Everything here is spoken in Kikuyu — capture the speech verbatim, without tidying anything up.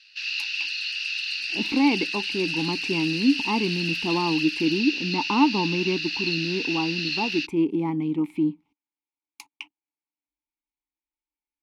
Fred Okengo Matiang'i arĩ minista wa ũgitĩri na athomeire thukuru-inĩ wa University ya Nairobi.